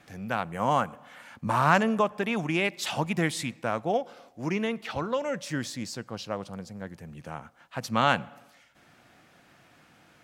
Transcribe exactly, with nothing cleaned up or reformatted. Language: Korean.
된다면 많은 것들이 우리의 적이 될 수 있다고 우리는 결론을 지을 수 있을 것이라고 저는 생각이 됩니다. 하지만